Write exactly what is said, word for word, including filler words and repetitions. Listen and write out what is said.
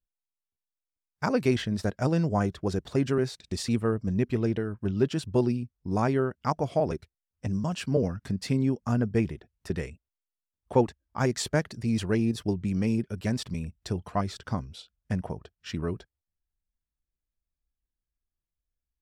Allegations that Ellen White was a plagiarist, deceiver, manipulator, religious bully, liar, alcoholic, and much more continue unabated today. Quote, "I expect these raids will be made against me till Christ comes," end quote, she wrote.